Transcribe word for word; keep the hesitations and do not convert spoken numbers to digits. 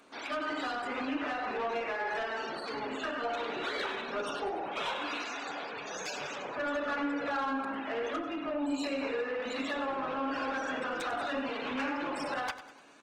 dotyczących nieprawidłowej realizacji usług przewodniczych do szkół. Proszę Państwa, drugi punkt dzisiaj dzisiejszego porządku to rozpatrzenie wniosków w sprawie